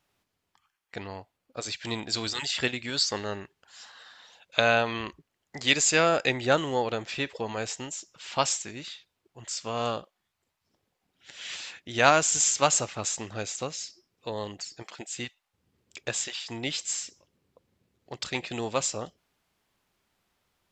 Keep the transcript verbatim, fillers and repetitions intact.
Genau. Also ich bin sowieso nicht religiös, sondern ähm, jedes Jahr im Januar oder im Februar meistens faste ich. Und zwar, ja, es ist Wasserfasten, heißt das. Und im Prinzip esse ich nichts und trinke nur Wasser.